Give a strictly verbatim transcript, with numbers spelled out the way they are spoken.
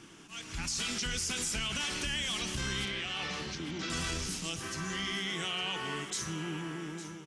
Passengers set sail that day on a three-hour tour, a three-hour tour.